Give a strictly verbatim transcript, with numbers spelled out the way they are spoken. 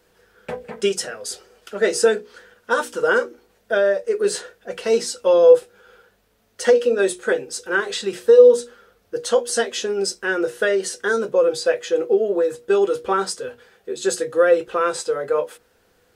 details. Okay, so after that, uh, it was a case of taking those prints and actually fills the top sections and the face and the bottom section all with builder's plaster. It was just a grey plaster I got.